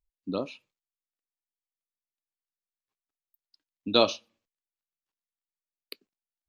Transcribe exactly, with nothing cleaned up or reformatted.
dos, dos.